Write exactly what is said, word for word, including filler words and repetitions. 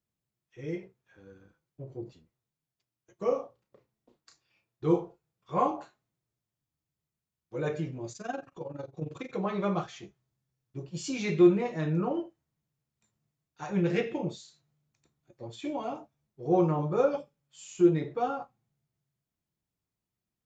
et euh, on continue. D'accord? Donc, rank, relativement simple, quand on a compris comment il va marcher. Donc ici, j'ai donné un nom à une réponse. Attention, hein, row number, ce n'est pas